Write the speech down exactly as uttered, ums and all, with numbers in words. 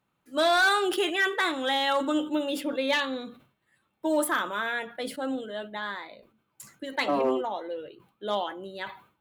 มึงคิดงานแต่งเร็วมึงมึงมีชุดหรือยังกูสามารถไปช่วยมึงเลือกได้กูจะแต่งให้มึงหล่อเลยหล่อเนี้ยบ